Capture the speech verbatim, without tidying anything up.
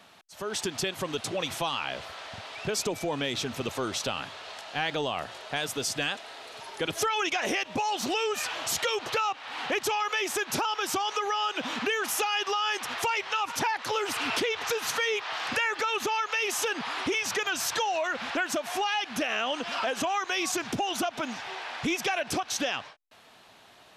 It's first and ten from the twenty-five. Pistol formation for the first time. Aguilar has the snap. Gonna throw it, he got hit, ball's loose, scooped up. It's R. Mason Thomas on the run, near sidelines, fighting off tacklers, keeps his feet. There goes R. Mason, he's gonna score. There's a flag down as R. Mason pulls up and he's got a touchdown.